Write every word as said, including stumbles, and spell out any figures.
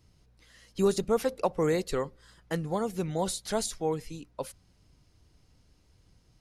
He was a perfect operator and one of the most trustworthy of